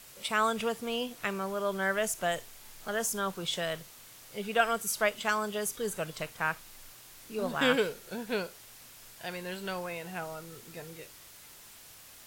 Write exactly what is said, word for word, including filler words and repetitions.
challenge with me. I'm a little nervous, but let us know if we should. If you don't know what the Sprite challenge is, please go to TikTok. You will laugh. I mean, there's no way in hell I'm gonna get